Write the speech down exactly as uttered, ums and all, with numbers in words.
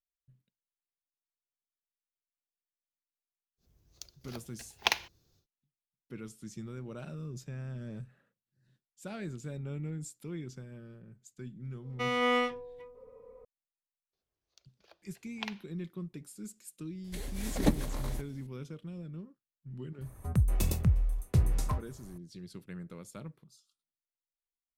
Pero estoy, pero estoy siendo devorado, o sea, ¿sabes? O sea, no, no estoy, o sea, estoy, no. Es que en el contexto es que estoy sin, sin poder hacer nada, ¿no? Bueno. Por eso, si, si mi sufrimiento va a estar, pues